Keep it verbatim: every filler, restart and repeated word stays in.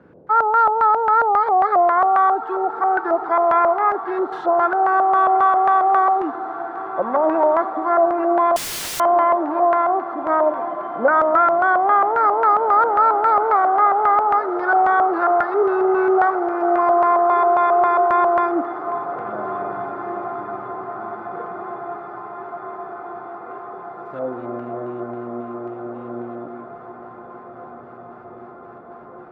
قد قامت الصلاة الله أكبر الله أكبر لا لا لا لا لا لا لا لا لا إله إلا الله. So